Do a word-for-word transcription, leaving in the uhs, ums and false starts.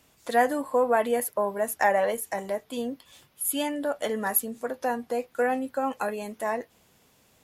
Tradujo varias obras árabes al latín, siendo el más importante Chronicon Oriental.